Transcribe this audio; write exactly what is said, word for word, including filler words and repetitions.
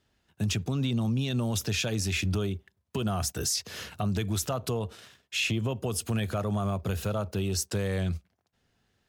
începând din o mie nouă sute șaizeci și doi până astăzi. Am degustat-o și vă pot spune că aroma mea preferată este